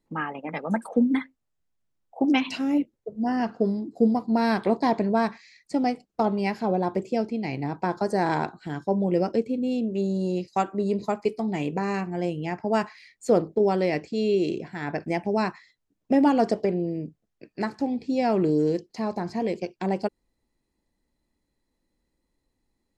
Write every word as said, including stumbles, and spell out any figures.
มาอะไรเงี้ยแต่ว่ามันคุ้มนะคุ้มไหมใช่คุ้มมากคุ้มคุ้มมากๆแล้วกลายเป็นว่าใช่ไหมตอนนี้ค่ะเวลาไปเที่ยวที่ไหนนะปาก็จะหาข้อมูลเลยว่าเอ้ยที่นี่มีคอร์สมียิมคอร์สฟิตตรงไหนบ้างอะไรอย่างเงี้ยเพราะว่าส่วนตัวเลยอะที่หาแบบเนี้ยเพราะว่าไม่ว่าเราจะเป็นนักท่องเที่ยวหรือชาวต่างชาติหรืออะไรก็